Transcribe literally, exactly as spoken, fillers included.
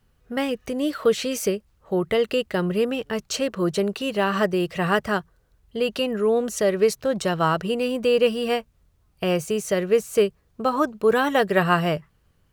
मैं इतनी खुशी से होटल के कमरे में अच्छे भोजन की राह देख रहा था, लेकिन रूम सर्विस तो जवाब ही नहीं दे रही है। ऐसी सर्विस से बहुत बुरा लग रहा है।